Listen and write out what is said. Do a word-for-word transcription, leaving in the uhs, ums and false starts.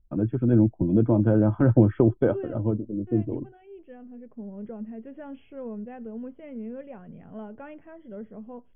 的就是那种恐龙的状态，然后让我受不了，然后就把它送走了。你不能一直让它是恐龙状态，就像是我们家德牧现在已经有两年了，刚一开始的时候